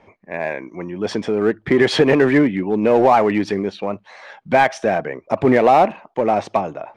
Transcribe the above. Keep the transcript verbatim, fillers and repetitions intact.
And when you listen to the Rick Peterson interview, you will know why we're using this one. Backstabbing. Apuñalar por la espalda.